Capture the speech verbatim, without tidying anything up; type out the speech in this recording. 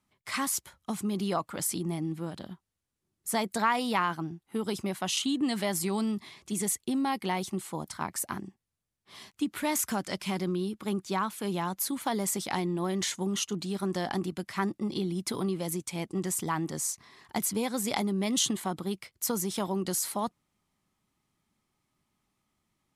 Cusp of Mediocrity nennen würde. Seit drei Jahren höre ich mir verschiedene Versionen dieses immer gleichen Vortrags an. Die Prescott Academy bringt Jahr für Jahr zuverlässig einen neuen Schwung Studierende an die bekannten Elite-Universitäten des Landes, als wäre sie eine Menschenfabrik zur Sicherung des Fort-